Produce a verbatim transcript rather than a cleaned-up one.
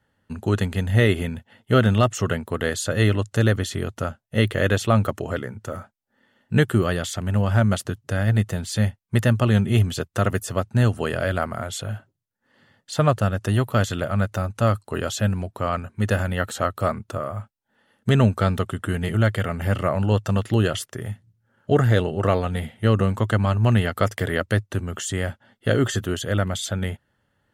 kuitenkin heihin, joiden lapsuuden kodeissa ei ollut televisiota eikä edes lankapuhelintaa. Nykyajassa minua hämmästyttää eniten se, miten paljon ihmiset tarvitsevat neuvoja elämäänsä. Sanotaan, että jokaiselle annetaan taakkoja sen mukaan, mitä hän jaksaa kantaa. Minun kantokykyyni yläkerran herra on luottanut lujasti. Urheiluurallani jouduin kokemaan monia katkeria pettymyksiä ja yksityiselämässäni